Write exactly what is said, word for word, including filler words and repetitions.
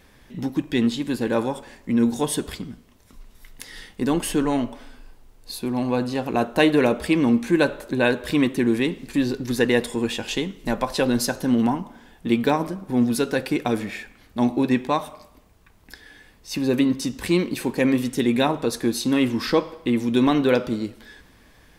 beaucoup de P N J, vous allez avoir une grosse prime. Et donc selon, selon on va dire la taille de la prime, donc plus la, la prime est élevée, plus vous allez être recherché. Et à partir d'un certain moment, les gardes vont vous attaquer à vue. Donc au départ, si vous avez une petite prime, il faut quand même éviter les gardes parce que sinon ils vous chopent et ils vous demandent de la payer.